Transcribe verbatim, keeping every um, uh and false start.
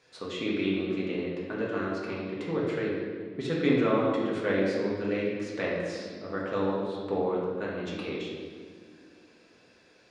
So she obediently did, and at last came to two or three, which had been drawn to defray some of the late expense of her clothes, board, and education.